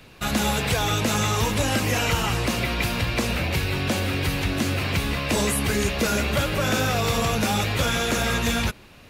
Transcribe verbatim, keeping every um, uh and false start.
Hospite Pepe